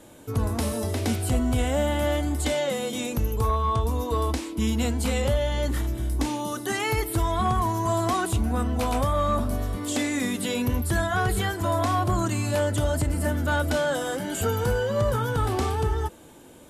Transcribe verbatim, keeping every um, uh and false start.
一千年皆因果，一念间无对错，请问我虚惊这仙佛，菩提而坐，千体散发分数。